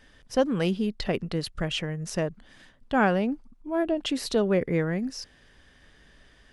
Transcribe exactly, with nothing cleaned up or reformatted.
Suddenly he tightened his pressure and said, "Darling, why don't you still wear earrings?"